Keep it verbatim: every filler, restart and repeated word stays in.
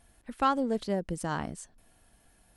Her father lifted up his eyes.